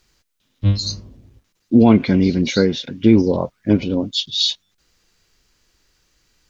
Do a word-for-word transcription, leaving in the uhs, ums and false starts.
One can even trace doo-wop influences.